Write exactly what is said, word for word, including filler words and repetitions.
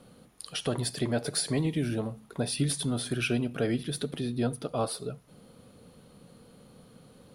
что они стремятся к смене режима, к насильственному свержению правительства президента Асада.